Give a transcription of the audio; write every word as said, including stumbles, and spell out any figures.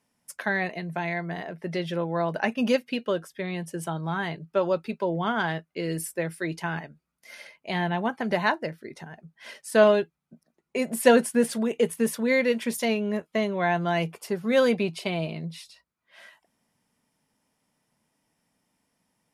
current environment of the digital world. I can give people experiences online, but what people want is their free time. And I want them to have their free time. So it, so it's this, it's this weird, interesting thing where I'm like, to really be changed,